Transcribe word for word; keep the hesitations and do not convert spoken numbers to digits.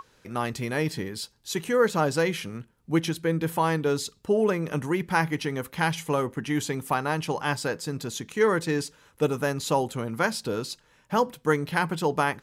nineteen eighties, securitization, which has been defined as pooling and repackaging of cash flow producing financial assets into securities that are then sold to investors, helped bring capital back